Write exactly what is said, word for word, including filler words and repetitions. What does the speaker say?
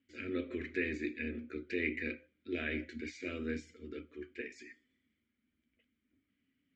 Anno Cortesi and Kotteika lie to the southeast of the Cortesi.